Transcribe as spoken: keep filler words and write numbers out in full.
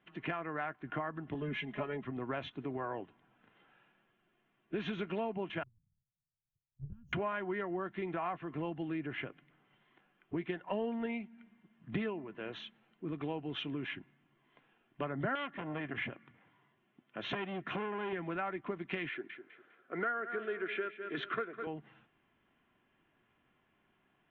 to counteract the carbon pollution coming from the rest of the world. This is a global challenge. That's why we are working to offer global leadership. We can only deal with this with a global solution. But American leadership, I say to you clearly and without equivocation, American leadership is critical